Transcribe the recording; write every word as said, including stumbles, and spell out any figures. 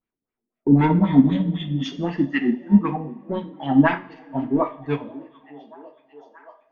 Oui, oui, oui, oui, oui, je crois que c'était le plus grand pont en arc en bois d'Europe.